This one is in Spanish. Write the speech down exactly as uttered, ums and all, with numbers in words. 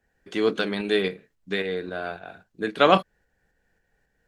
También de de la del trabajo.